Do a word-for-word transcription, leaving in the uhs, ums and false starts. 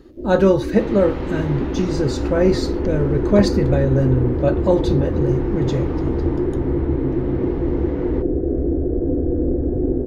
Adolf Hitler and Jesus Christ were requested by Lenin but ultimately rejected.